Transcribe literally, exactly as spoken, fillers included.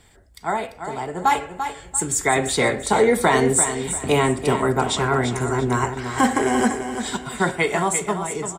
All right, all right, delight of the bite. bite. Subscribe, share, share, tell your friends, friends and, and don't worry about showering because I'm not. All right, also, my